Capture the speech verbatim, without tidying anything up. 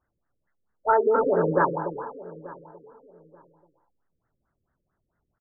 啊，有可能的。